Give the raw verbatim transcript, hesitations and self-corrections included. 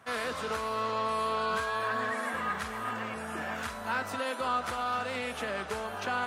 قتل گاتاری که گم کرد